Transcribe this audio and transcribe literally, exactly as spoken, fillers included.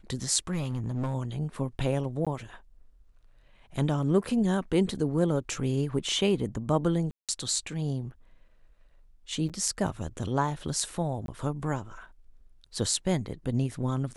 to the spring in the morning for a pail of water, and on looking up into the willow tree which shaded the bubbling crystal stream, she discovered the lifeless form of her brother, suspended beneath one of